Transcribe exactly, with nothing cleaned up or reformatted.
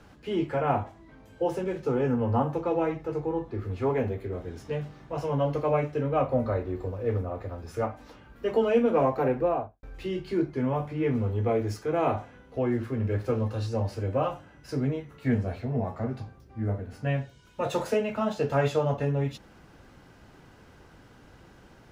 P から放線ベクトル N の何とか倍いったところっていうふうに表現できるわけですね。まあ、その何とか倍っていうのが今回でいうこの M なわけなんですが、でこの M が分かれば ピーキュー っていうのは ピーエム のにばいですから、こういうふうにベクトルの足し算をすればすぐに Q の座標も分かるというわけですね。まあ、直線に関して対称な点の位置